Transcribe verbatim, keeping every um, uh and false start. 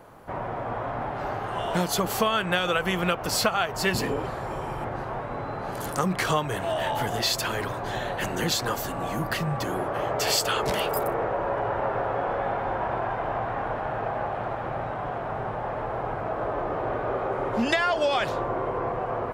Not so fun now that I've evened up the sides, is it? I'm coming for this title, and there's nothing you can do to stop me. Now what?